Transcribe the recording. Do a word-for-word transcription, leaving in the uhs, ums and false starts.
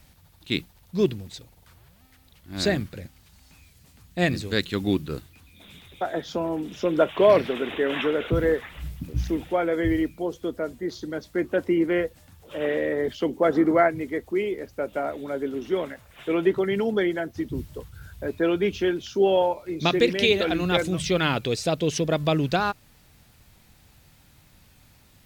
Chi? Gudmundsson. Eh. Sempre. Enzo. Il vecchio Good. Eh, sono, sono d'accordo, perché è un giocatore sul quale avevi riposto tantissime aspettative. Eh, sono quasi due anni che qui è stata una delusione. Te lo dicono i numeri innanzitutto. Eh, te lo dice il suo inserimento. Ma perché non ha funzionato? È stato sopravvalutato?